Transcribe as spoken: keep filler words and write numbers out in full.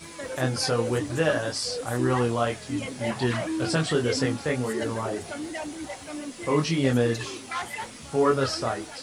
And so with this, I really liked you, you did essentially the same thing where you're like, O G image for the site,